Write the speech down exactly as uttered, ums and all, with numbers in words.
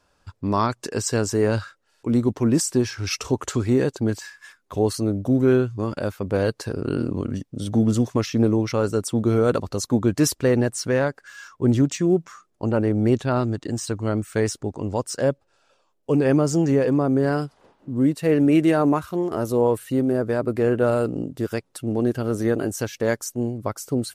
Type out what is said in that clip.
Markt ist ja sehr oligopolistisch strukturiert mit großen Google, ne, Alphabet, äh, Google-Suchmaschine logischerweise dazugehört, auch das Google-Display-Netzwerk und YouTube und dann eben Meta mit Instagram, Facebook und WhatsApp und Amazon, die ja immer mehr Retail-Media machen, also viel mehr Werbegelder direkt monetarisieren, eines der stärksten Wachstums